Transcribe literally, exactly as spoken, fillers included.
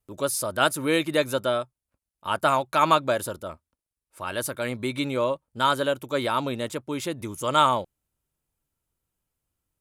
तुका सदांच वेळ कित्याक जाता? आतां हांव कामाक भायर सरतां! फाल्यां सकाळीं बेगीन यो नाजाल्यार तुका ह्या म्हयन्याचे पयशे दिवचों ना हांव.